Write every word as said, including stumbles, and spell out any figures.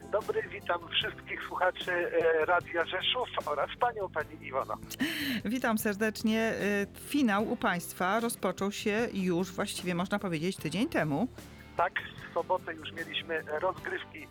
Dobry, witam wszystkich słuchaczy Radia Rzeszów oraz panią, pani Iwono. Witam serdecznie. Finał u państwa rozpoczął się już właściwie można powiedzieć tydzień temu. Tak, w sobotę już mieliśmy rozgrywki